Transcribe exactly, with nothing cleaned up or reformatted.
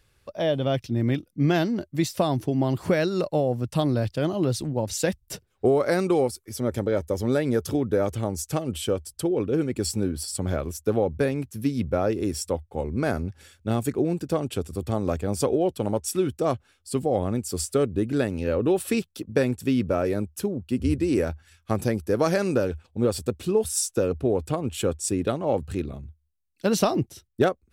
Är det verkligen, Emil. Men visst fan får man skäll av tandläkaren alldeles oavsett. Och ändå, som jag kan berätta, som länge trodde att hans tandkött tålde hur mycket snus som helst. Det var Bengt Wiberg i Stockholm. Men när han fick ont i tandköttet och tandläkaren sa åt honom att sluta, så var han inte så stöddig längre. Och då fick Bengt Wiberg en tokig idé. Han tänkte, vad händer om jag sätter plåster på tandköttsidan av prillan? Är det sant? Ja.